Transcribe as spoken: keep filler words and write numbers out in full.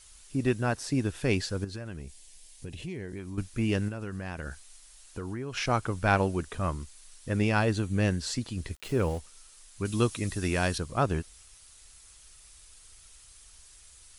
He did not see the face of his enemy, but here it would be another matter. The real shock of battle would come, and the eyes of men seeking to kill would look into the eyes of others